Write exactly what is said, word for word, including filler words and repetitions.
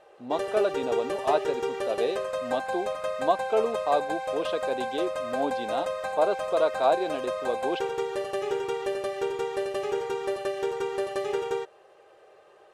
ಮಕ್ಕಳ ದಿನವನ್ನು ಆಚರಿಸುತ್ತವೆ ಮತ್ತು ಮಕ್ಕಳು ಹಾಗೂ ಪೋಷಕರಿಗೆ ಮೋಜಿನ ಪರಸ್ಪರ ಕಾರ್ಯ ನಡೆಸುವ ಗೋಷ್ಠಿ